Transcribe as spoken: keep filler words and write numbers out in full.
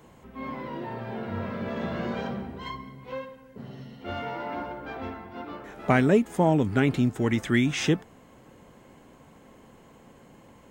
By late fall of nineteen forty-three, ship